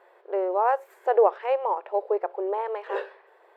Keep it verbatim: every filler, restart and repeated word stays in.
หรือว่าสะดวกให้หมอโทรคุยกับคุณแม่ไหมคะ